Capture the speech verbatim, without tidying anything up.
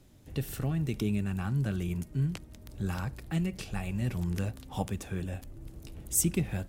Die Freunde gegeneinander lehnten, lag eine kleine runde Hobbithöhle. Sie gehörte